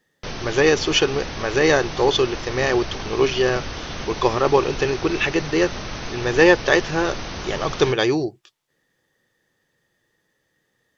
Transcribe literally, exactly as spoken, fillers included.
مزايا السوشيال م- مزايا التواصل الاجتماعي والتكنولوجيا والكهرباء والإنترنت، كل الحاجات ديت المزايا بتاعتها يعني أكتر من العيوب.